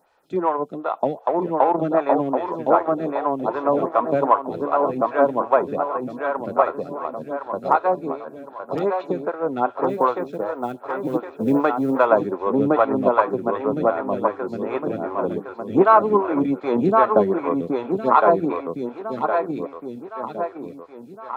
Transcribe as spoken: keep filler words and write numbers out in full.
ನೋಡ್ಬೇಕಂದ್ರೆ ಅವ್ರ ಅವ್ರ ಮನೇಲಿ ಏನೋ ಒಂದು ಅವ್ರ ಮನೇಲಿ ಏನೋ ಒಂದು ಅದನ್ನ ನಾವು ಕಂಪೇರ್ ಮಾಡ್ಬೋದು ಕಂಪೇರ್ ಮಾಡ್ಬೋದು. ಹಾಗಾಗಿ ಪ್ರೇಕ್ಷಕರ ನಾಲ್ಕು ನಿಮ್ಮ ಜೀವನದಲ್ಲಿ ಆಗಿರ್ಬೋದು ನಿಮ್ಮ ಜೀವನದಲ್ಲಿ ಆಗಿರ್ಬೋದು ಏನಾದರೂ ಈ ರೀತಿ ಏನಾದರೂ ಈ ರೀತಿ ಹಾಗಾಗಿ ಹಾಗಾಗಿ ಹಾಗಾಗಿ